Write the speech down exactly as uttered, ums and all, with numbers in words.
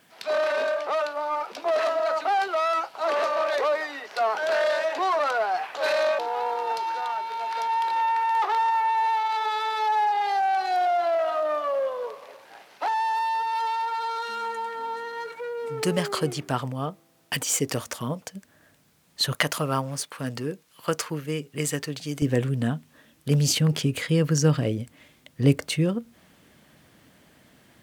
Deux mercredis par mois, à dix-sept heures trente, sur quatre-vingt-onze point deux, retrouvez les ateliers d'Eva Luna, l'émission qui écrit à vos oreilles. Lecture,